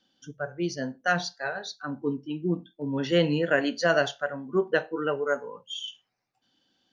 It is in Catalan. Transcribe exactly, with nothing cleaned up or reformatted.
Supervisen tasques amb contingut homogeni realitzades per un grup de col·laboradors.